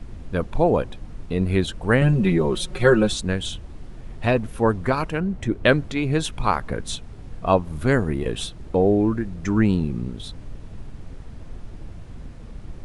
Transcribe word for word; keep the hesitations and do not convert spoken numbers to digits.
The poet, in his grandiose carelessness, had forgotten to empty his pockets of various old dreams.